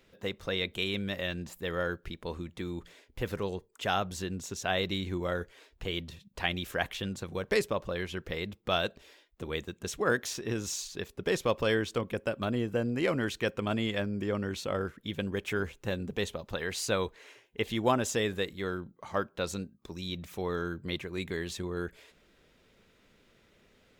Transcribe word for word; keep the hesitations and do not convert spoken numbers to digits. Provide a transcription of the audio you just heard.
they play a game, and there are people who do pivotal jobs in society who are paid tiny fractions of what baseball players are paid. But the way that this works is if the baseball players don't get that money, then the owners get the money, and the owners are even richer than the baseball players. So if you want to say that your heart doesn't bleed for major leaguers who are